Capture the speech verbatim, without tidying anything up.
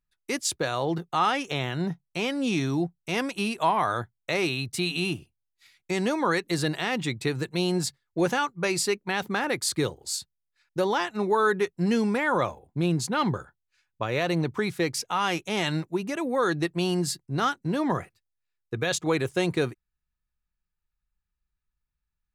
It's spelled I N N U M E R A T E. Innumerate is an adjective that means without basic mathematics skills. The Latin word numero means number. By adding the prefix in, we get a word that means not numerate. The best way to think of